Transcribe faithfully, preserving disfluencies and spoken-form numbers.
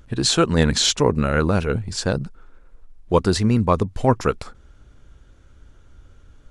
"It is certainly an extraordinary letter," he said. "What does he mean by the portrait?"